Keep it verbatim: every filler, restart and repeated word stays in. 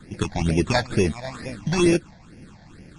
Какую-нибудь акцию. Дает.